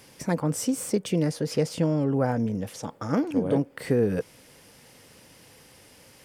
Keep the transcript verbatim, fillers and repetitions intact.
cinquante-six, c'est une association loi mille neuf cent un, ouais. donc... Euh,